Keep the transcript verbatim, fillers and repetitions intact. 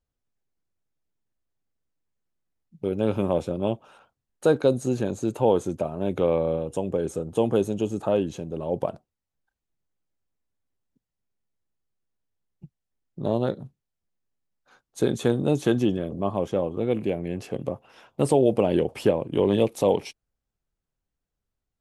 对，那个很好笑。然后在跟之前是 Toys 打那个钟培生，钟培生就是他以前的老板。然后那前前那前几年蛮好笑的，那个两年前吧，那时候我本来有票，有人要找我去，